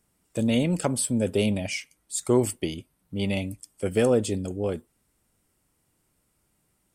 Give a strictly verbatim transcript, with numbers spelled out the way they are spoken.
The name comes from the Danish "Skovby", meaning "the village in the wood".